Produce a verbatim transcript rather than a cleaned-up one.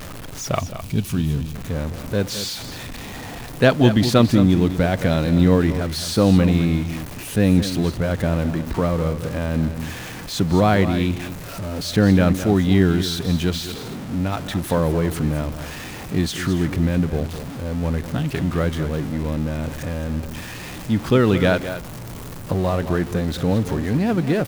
So good for you. Yeah, that's that will be something you look back on, and you already have so many things to look back on and be proud of. And sobriety, uh, staring down four years and just not too far away from now, is truly commendable. I want to congratulate you on that. And you clearly got a lot of great things going for you, and you have a gift.